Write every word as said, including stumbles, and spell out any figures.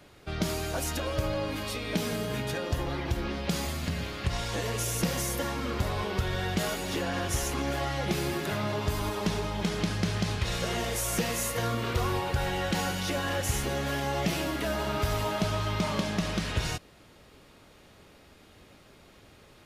A story to be told. This is the moment of just letting go. This is the moment of just letting go.